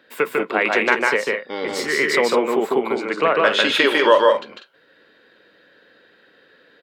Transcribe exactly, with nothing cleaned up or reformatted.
football page, and that's, that's it. Mm. It's, it's, it's on all four corners of the globe. And she feels robbed.